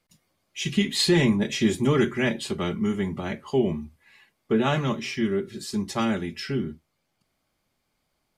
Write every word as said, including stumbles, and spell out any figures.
She keeps saying that she has no regrets about moving back home, but I'm not sure if it's entirely true.